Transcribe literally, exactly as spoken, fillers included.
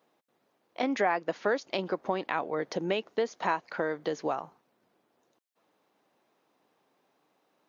and drag the first anchor point outward to make this path curved as well.